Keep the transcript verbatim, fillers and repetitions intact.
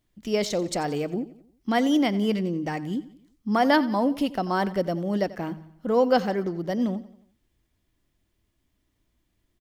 ವ್ಯಕ್ತಿಯ ಶೌಚಾಲಯವು ಮಲೀನ ನೀರಿನಿಂದಾಗಿ ಮಲ-ಮೌಖಿಕ ಮಾರ್ಗದ ಮೂಲಕ ರೋಗ ಹರಡುವುದನ್ನು